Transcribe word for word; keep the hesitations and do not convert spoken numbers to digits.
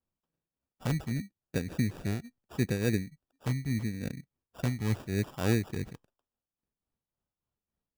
韩平等姓石，是德岭川地郡人，三国时曹魏学者。